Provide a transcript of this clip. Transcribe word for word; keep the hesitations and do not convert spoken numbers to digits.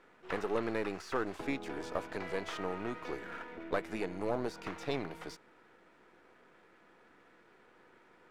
and eliminating certain features of conventional nuclear, like the enormous containment facility